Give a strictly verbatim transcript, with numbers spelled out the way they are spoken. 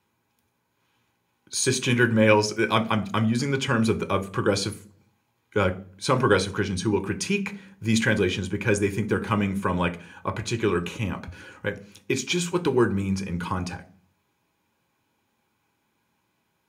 cisgendered males, I'm, I'm, I'm using the terms of, the, of progressive, uh, some progressive Christians who will critique these translations because they think they're coming from like a particular camp, right? It's just what the word means in context.